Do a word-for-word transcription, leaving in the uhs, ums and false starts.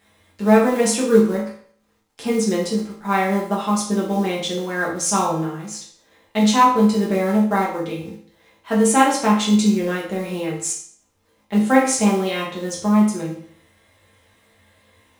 The Reverend Mister Rubric, kinsman to the proprietor of the hospitable mansion where it was solemnized, and chaplain to the Baron of Bradwardine, had the satisfaction to unite their hands, and Frank Stanley acted as bridesman.